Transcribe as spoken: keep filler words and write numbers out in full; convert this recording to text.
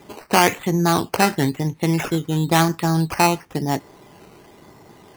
starts in Mount Pleasant and finishes in downtown Charleston at